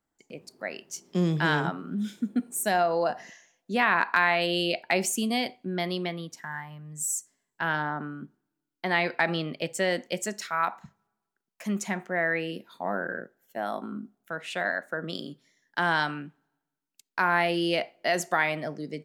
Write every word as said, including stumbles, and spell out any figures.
it's great. Mm-hmm. Um, so yeah, I, I've seen it many, many times. Um, and I, I mean, it's a, it's a top contemporary horror film for sure for me. Um, I, as Brian alluded